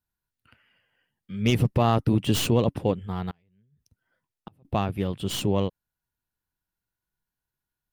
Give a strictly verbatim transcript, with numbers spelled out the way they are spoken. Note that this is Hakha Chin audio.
Mi fapa tu cu sual a phawt hna nain a fapa vial cu sual.